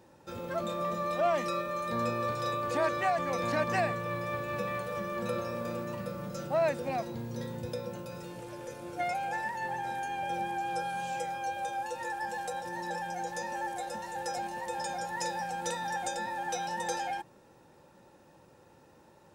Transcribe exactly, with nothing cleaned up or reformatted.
Hey! छठे जो छठे! Hey, bravo!